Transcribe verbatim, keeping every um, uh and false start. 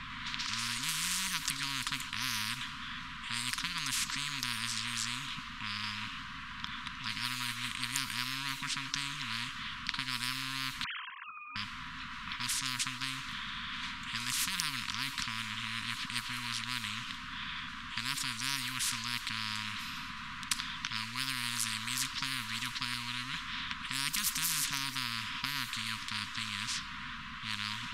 Uh, you have to go and click add, and you click on the stream that it's using. Um, like, I don't know if you, if you have Amarok or something, right? Click on Amarok, uh, Hustler or something, and they should have an icon in here if, if it was running. And after that, you would select um, uh, whether it is a music player, a video player, or whatever. And I guess this is how the hierarchy of the thing is, you know.